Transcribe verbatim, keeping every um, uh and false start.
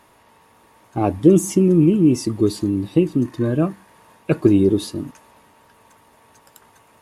Ɛeddan sin-nni n yiseggasen n lḥif n tmara akked yir ussan.